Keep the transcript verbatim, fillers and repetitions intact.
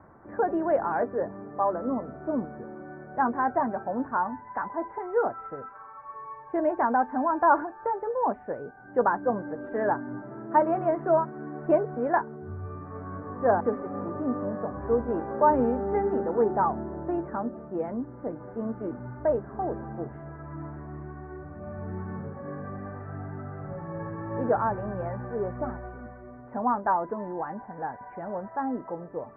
特地为儿子包了糯米粽子，让他蘸着红糖赶快趁热吃。却没想到陈望道蘸着墨水就把粽子吃了，还连连说甜极了。这就是习近平总书记关于真理的味道非常甜这一金句背后的故事。一九二零年四月下旬，陈望道终于完成了全文翻译工作。